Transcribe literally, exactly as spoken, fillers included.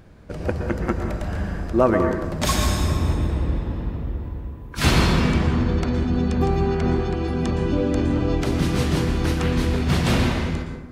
Loving it.